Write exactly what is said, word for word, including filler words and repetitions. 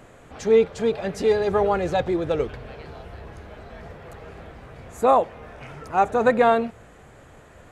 Tweak, tweak until everyone is happy with the look. So, after the gun,